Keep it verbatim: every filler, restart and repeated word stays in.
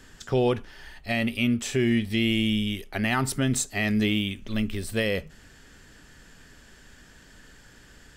Discord and into the announcements, and the link is there.